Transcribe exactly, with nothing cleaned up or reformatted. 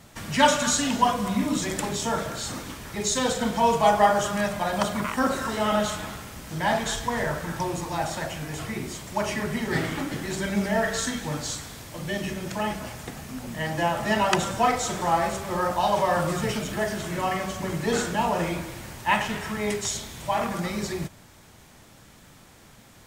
just to see what music would surface. It says composed by Robert Smith, but I must be perfectly honest, the magic square composed the last section of this piece. What you're hearing is the numeric sequence of Benjamin Franklin. And uh, then I was quite surprised, or all of our musicians, directors in the audience, when this melody actually creates quite an amazing